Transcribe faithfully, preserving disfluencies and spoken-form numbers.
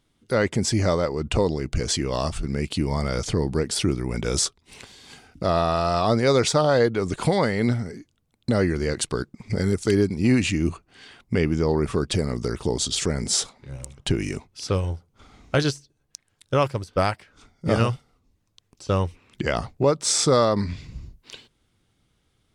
I can see how that would totally piss you off and make you want to throw bricks through their windows. Uh, on the other side of the coin, now you're the expert. And if they didn't use you, maybe they'll refer ten of their closest friends yeah. to you. So I just, it all comes back, you uh-huh. know? So. Yeah. What's, um,